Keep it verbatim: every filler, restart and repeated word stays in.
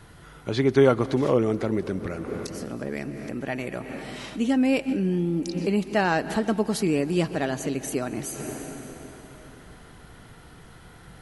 Así que estoy acostumbrado a levantarme temprano. Es un hombre bien tempranero. Dígame, en esta faltan pocos días para las elecciones.